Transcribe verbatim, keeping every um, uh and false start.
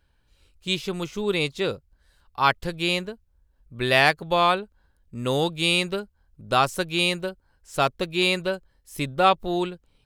किश मश्हूरें च अट्ठ गेंद, ब्लैकबॉल, नौ गेंद, दस गेंद, सत्त गेंद, सिद्धा पूल